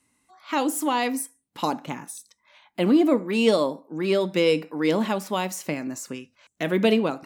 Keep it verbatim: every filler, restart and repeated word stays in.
Housewives podcast. And we have a real, real big Real Housewives fan this week. Everybody welcome